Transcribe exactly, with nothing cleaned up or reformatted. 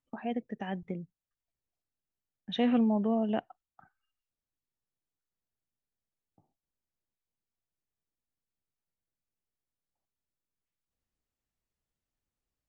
وحياتك تتعدل. شايفة الموضوع لا.